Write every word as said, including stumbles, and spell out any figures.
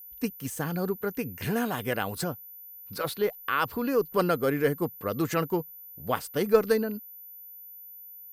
ती किसानहरूप्रति घृणा लागेर आउँछ जसले आफूले उत्पन्न गरिरहेको प्रदूषणको वास्तै गर्दैनन्।